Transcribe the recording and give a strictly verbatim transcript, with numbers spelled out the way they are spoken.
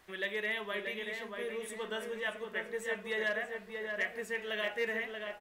लगे रहे। वाईटी के लिए सुबह दस बजे आपको प्रैक्टिस सेट दिया जा रहा है, प्रैक्टिस सेट लगाते रहे।